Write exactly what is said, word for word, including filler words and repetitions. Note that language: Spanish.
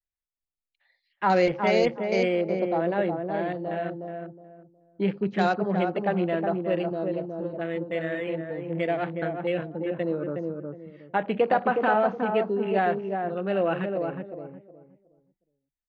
A veces eh, me tocaba en la ventana y escuchaba como gente caminando afuera y no había absolutamente nadie, entonces era bastante, bastante tenebroso. ¿A ti qué te ha pasado así que tú digas, no me lo vas a creer?